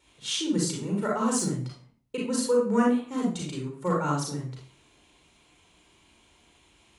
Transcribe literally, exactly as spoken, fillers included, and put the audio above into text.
She was doing for Osmond. It was what one had to do for Osmond.